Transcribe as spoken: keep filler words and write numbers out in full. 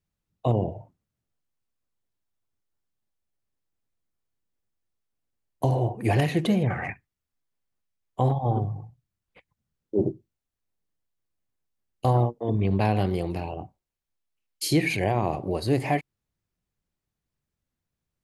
哦哦，原来是这样呀。哦，我哦，哦明白了，明白了。其实啊，我最开始。